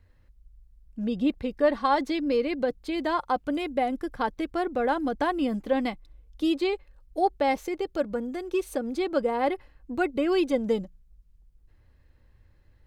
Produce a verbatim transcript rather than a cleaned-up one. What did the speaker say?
मिगी फिकर हा जे मेरे बच्चे दा अपने बैंक खाते पर बड़ा मता नियंत्रण ऐ की जे ओह् पैसे दे प्रबंधन गी समझे बगैर बड्डे होई जंदे न।